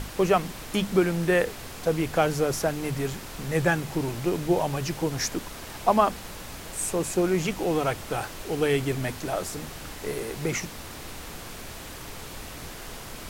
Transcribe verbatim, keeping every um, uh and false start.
Hocam ilk bölümde tabii Karzi Hasen nedir, neden kuruldu, bu amacı konuştuk. Ama sosyolojik olarak da olaya girmek lazım. beş yüz